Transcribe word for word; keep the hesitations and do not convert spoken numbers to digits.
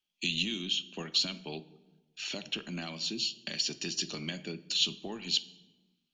He used, for example, factor analysis, a statistical method to support his